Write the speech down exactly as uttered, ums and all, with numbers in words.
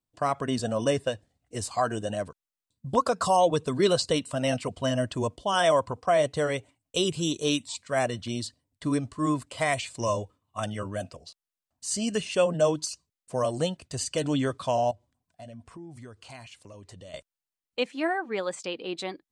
properties in Olathe is harder than ever. Book a call with the Real Estate Financial Planner to apply our proprietary eighty-eight strategies to improve cash flow on your rentals. See the show notes for a link to schedule your call and improve your cash flow today. If you're a real estate agent